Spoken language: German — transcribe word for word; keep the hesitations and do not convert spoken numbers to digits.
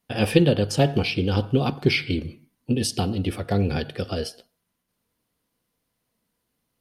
Der Erfinder der Zeitmaschine hat nur abgeschrieben und ist dann in die Vergangenheit gereist.